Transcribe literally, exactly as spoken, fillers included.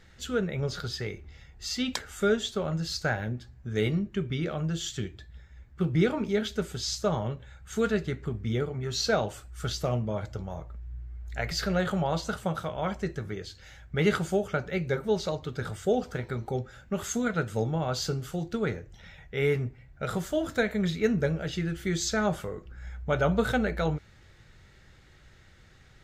So in Engels gesê, seek first to understand, then to be understood. Probeer om eers te verstaan, voordat jy probeer om jouself verstaanbaar te maak. Ek is geneig om haastig van geaardheid te wees, met die gevolg dat ek dikwels al tot 'n gevolgtrekking kom, nog voordat Wilma haar sin voltooi het. En 'n gevolgtrekking is een ding as jy dit vir jouself hou, maar dan begin ek al